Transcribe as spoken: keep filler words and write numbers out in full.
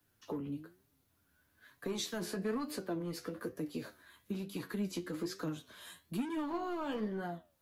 школьник. Конечно, соберутся там несколько таких великих критиков и скажут: гениально!